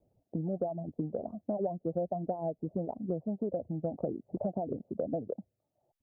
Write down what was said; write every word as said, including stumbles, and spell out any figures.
离目标蛮近的啦。那网址会放在资讯栏，有兴趣的听众可以去看看脸书的内容。